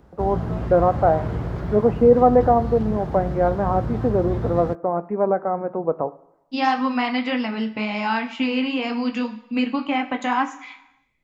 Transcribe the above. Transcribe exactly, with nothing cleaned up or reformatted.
तो डराता है। देखो शेर वाले काम तो नहीं हो पाएंगे यार, मैं हाथी से जरूर करवा सकता हूँ, हाथी वाला काम है तो बताओ। यार वो मैनेजर लेवल पे है यार, शेर ही है वो, जो मेरे को क्या है, पचास